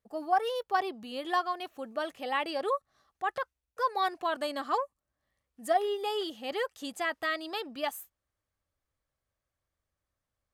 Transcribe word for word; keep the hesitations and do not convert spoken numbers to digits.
को वरिपरि भिड लगाउने फुटबल खेलाडीहरू पटक्क मन पर्दैन हौ। जहिल्यै हेऱ्यो खिचातानीमै व्यस्त!